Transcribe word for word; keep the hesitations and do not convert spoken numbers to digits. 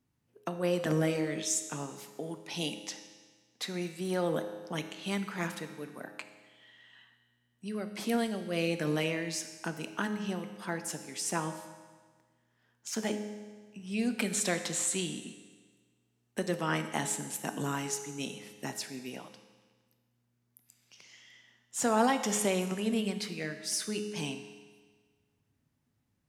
away the layers of old paint to reveal like handcrafted woodwork. You are peeling away the layers of the unhealed parts of yourself so that you can start to see the divine essence that lies beneath, that's revealed. So I like to say, leaning into your sweet pain,